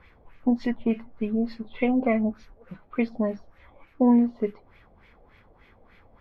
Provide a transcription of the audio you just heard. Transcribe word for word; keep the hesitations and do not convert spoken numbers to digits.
instituted the use of chain gangs of prisoners in the city.